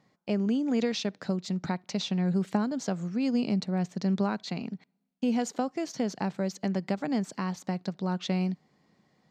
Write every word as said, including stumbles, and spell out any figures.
a lean leadership coach and practitioner who found himself really interested in blockchain. He has focused his efforts in the governance aspect of blockchain,